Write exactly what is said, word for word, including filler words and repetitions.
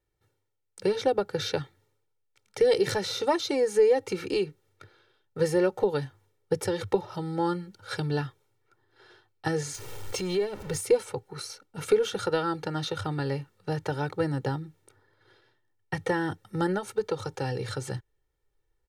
ויש לה בקשה. תראה, היא חשבה שזה יהיה טבעי, וזה לא קורה, וצריך פה המון חמלה. אז תהיה בשיא הפוקוס, אפילו שחדר ההמתנה שלך מלא, ואתה רק בן אדם, אתה מנוף בתוך התהליך הזה.